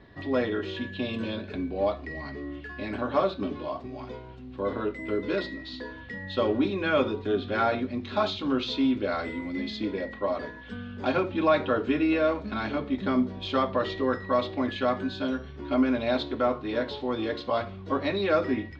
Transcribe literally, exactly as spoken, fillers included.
Later, she came in and bought one, and her husband bought one for her, their business. So we know that there's value, and customers see value when they see that product. I hope you liked our video, and I hope you come shop our store at Cross Point Shopping Center. Come in and ask about the X four, the X five, or any other